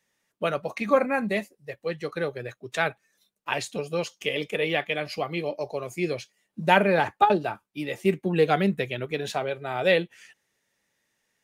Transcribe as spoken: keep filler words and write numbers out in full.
Bueno, pues Kiko Hernández, después yo creo que de escuchar a estos dos que él creía que eran su amigo o conocidos, darle la espalda y decir públicamente que no quieren saber nada de él,